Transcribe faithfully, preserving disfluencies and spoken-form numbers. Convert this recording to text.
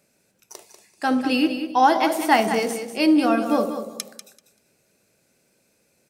Complete all exercises in your book.